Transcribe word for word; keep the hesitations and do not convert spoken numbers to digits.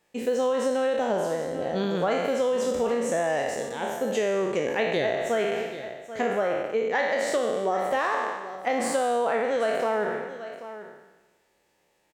wife is always annoyed at the husband, and mm. the wife is always withholding sex, and that's the joke, and I, yeah. it's like, yeah. it's like kind of like, it, I just don't love that, and so I really like Flower